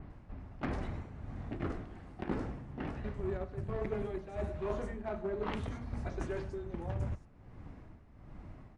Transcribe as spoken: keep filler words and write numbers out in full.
Anybody else? If I was going to go outside, those of you who have weight limit shoes, I suggest putting them on.